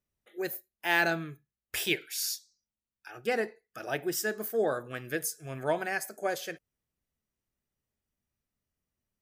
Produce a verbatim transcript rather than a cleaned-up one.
with Adam Pearce. I don't get it, but like we said before, when Vince, when Roman asked the question,